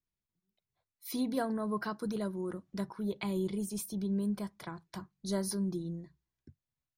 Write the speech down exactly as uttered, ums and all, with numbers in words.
Phoebe ha un nuovo capo di lavoro, da cui è irresistibilmente attratta: Jason Dean.